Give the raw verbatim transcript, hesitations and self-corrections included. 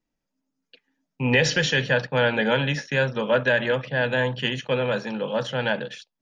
نصف شرکت کنندگان لیستی از لغات دریافت کردند که هیچ کدام از این لغات را نداشت.